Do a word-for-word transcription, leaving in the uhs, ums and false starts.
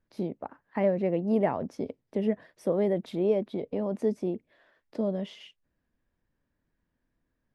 剧吧，还有这个医疗剧，就是所谓的职业剧，因为我自己做的是。